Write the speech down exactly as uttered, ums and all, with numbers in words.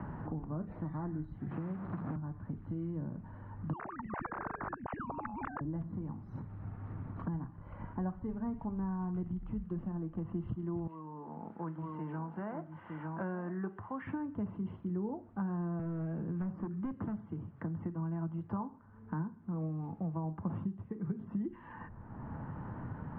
qu'on vote sera le sujet qui sera traité euh, dans la séance. Voilà. Alors c'est vrai qu'on a l'habitude de faire les cafés philo au, au lycée Jean Zay. Euh, le prochain café philo euh, va se déplacer, comme c'est dans l'air du temps. Hein, on, on va en profiter aussi.